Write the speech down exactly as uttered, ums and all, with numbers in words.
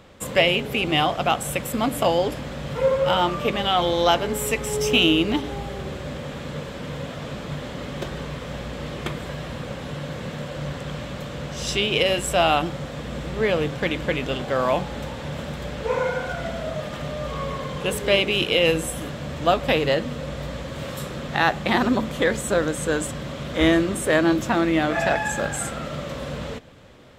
Spayed female, about six months old. Um, came in on eleven sixteen. She is a really pretty, pretty little girl. This baby is located at Animal Care Services in San Antonio, Texas.